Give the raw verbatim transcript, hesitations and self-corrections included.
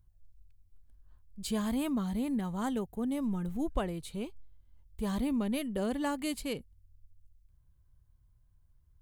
જ્યારે મારે નવા લોકોને મળવું પડે છે ત્યારે મને ડર લાગે છે.